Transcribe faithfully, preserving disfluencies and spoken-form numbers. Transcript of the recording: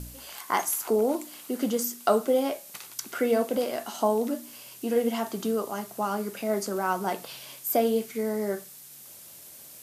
At school, you could just open it, pre-open it at home. You don't even have to do it like while your parents are around. Like, say if you're